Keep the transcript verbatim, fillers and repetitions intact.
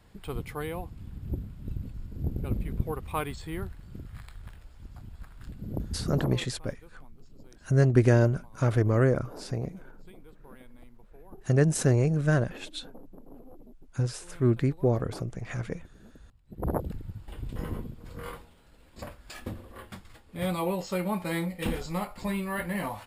to the trail. Got a few porta potties here. Santa Michi spoke, and then began Ave Maria singing, and in singing vanished, as through deep water something heavy. And I will say one thing, it is not clean right now.